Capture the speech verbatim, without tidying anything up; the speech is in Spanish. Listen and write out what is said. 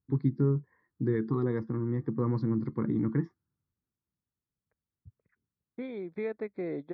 un poquito de toda la gastronomía que podamos encontrar por ahí, ¿no crees? Sí, fíjate que yo